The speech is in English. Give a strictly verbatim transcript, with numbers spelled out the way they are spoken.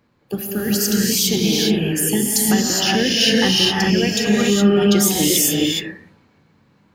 The first missionary sent by the Church and the territorial legislature.